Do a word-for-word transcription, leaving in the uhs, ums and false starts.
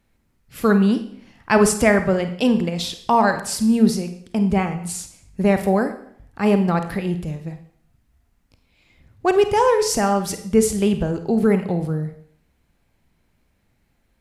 For me, I was terrible in English, arts, music, and dance. Therefore, I am not creative. When we tell ourselves this label over and over,